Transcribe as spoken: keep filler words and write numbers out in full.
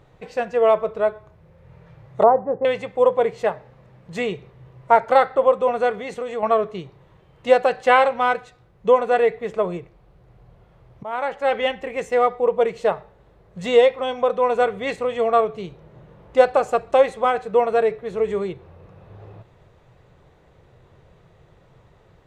परीक्षांचे वेळापत्रक. राज्यसेवेची पूर्वपरीक्षा जी अकरा ऑक्टोबर दोन हजार वीस रोजी होणार होती ती आता चार मार्च दोन हजार एकवीसला होईल. महाराष्ट्र अभियांत्रिकी सेवा पूर्वपरीक्षा जी एक नोव्हेंबर दोन हजार वीस रोजी होणार होती ती आता सत्तावीस मार्च दोन हजार एकवीस रोजी होईल.